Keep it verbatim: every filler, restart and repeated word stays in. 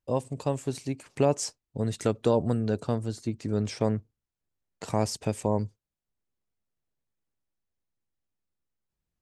auf dem Conference League Platz. Und ich glaube, Dortmund in der Conference League, die würden schon krass performen.